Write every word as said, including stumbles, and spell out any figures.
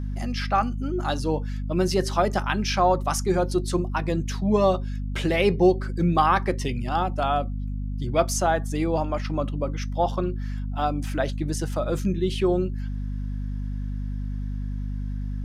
entstanden. Also wenn man sich jetzt heute anschaut, was gehört so zum Agentur-Playbook im Marketing, ja, da die Website, S E O haben wir schon mal drüber gesprochen, ähm, vielleicht gewisse Veröffentlichungen.